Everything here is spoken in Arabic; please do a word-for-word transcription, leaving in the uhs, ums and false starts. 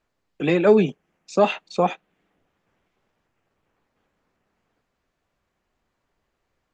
قليل قوي. صح صح.